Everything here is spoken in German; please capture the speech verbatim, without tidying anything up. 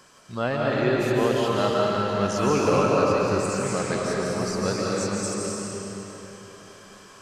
Meine Ehefrau schnarcht manchmal so laut, dass ich das Zimmer wechseln muss, weil ich sonst